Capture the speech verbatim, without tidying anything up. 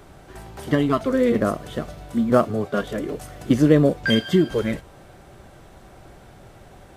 左がトレーラー車、右がモーター車用。いずれも、えー、中古で